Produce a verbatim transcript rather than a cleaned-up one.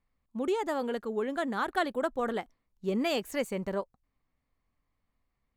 முடியாதவங்களுக்கு ஒழுங்கா நாற்காலி கூட போடல, என்ன எக்ஸ்ரே சென்டரோ.